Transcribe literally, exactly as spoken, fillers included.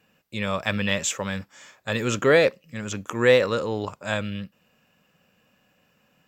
you know, emanates from him. And it was great. It was a great little um,